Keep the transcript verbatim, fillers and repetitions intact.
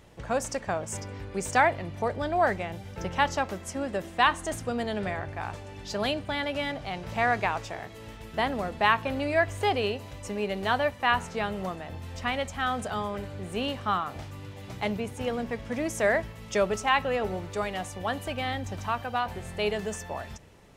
Coast to coast. We start in Portland, Oregon to catch up with two of the fastest women in America, Shalane Flanagan and Kara Goucher. Then we're back in New York City to meet another fast young woman, Chinatown's own Zi Hong. N B C Olympic producer Joe Battaglia will join us once again to talk about the state of the sport.